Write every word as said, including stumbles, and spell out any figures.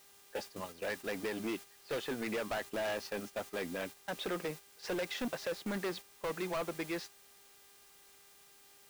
customers, right? Like there'll be social media backlash and stuff like that. Absolutely. Selection assessment is probably one of the biggest